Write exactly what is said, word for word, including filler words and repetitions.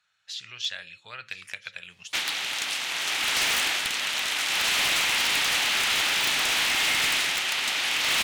ασύλο σε άλλη χώρα, τελικά καταλήγουν στην